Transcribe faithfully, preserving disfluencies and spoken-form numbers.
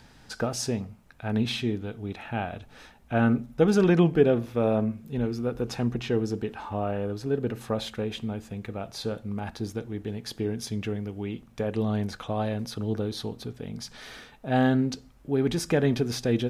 discussing an issue that we'd had. And there was a little bit of, um, you know, that the temperature was a bit high. There was a little bit of frustration, I think, about certain matters that we've been experiencing during the week, deadlines, clients, and all those sorts of things. And we were just getting to the stage,